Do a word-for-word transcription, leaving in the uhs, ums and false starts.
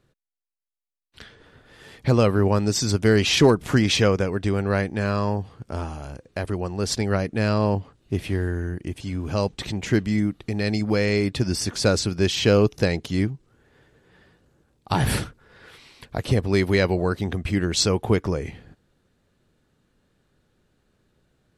Hello, everyone. This is a very short pre-show that we're doing right now. Uh, everyone listening right now, if you're if you helped contribute in any way to the success of this show, thank you. I I can't believe we have a working computer so quickly.